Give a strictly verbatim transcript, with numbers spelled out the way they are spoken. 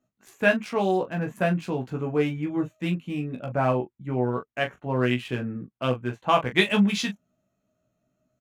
central and essential to the way you were thinking about your exploration of this topic, a and we should